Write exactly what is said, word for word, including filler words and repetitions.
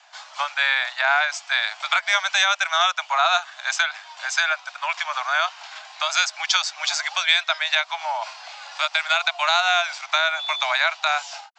donde ya este, pues prácticamente ya va terminando la temporada, es el, es el antepenúltimo torneo, entonces muchos, muchos equipos vienen también ya como a terminar la temporada, disfrutar en Puerto Vallarta.